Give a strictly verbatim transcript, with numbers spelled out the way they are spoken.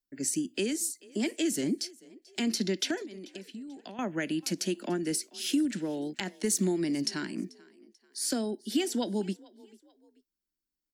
legacy is and isn't, and to determine if you are ready to take on this huge role at this moment in time. So here's what we'll be